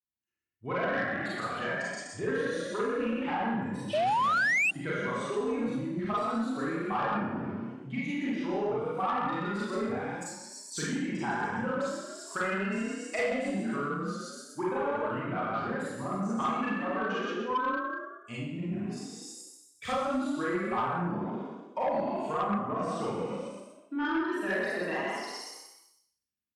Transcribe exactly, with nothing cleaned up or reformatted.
Whatever your subjects, there's a spray paint pattern in this because Rust-Oleum's new custom spray five gives you control with five different spray paths, so you can tackle nooks, crannies, edges, and curves without worrying about drips, runs, uneven coverage, or anything else. Custom spray five in one, only from Rust-Oleum. Mom deserves the best.